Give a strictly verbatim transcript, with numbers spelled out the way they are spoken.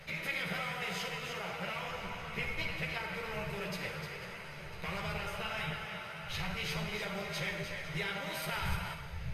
থেকে ফেরাউনের শত্রুরা ফেরাউন তিন দিক থেকে আক্রমণ করেছে, পালাবার রাস্তা নাই। সাথী সঙ্গীরা বলছেন, ইয়া মূসা